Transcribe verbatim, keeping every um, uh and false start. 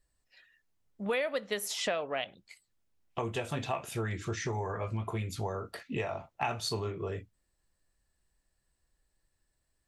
Where would this show rank? Oh, definitely top three for sure of McQueen's work. Yeah, absolutely.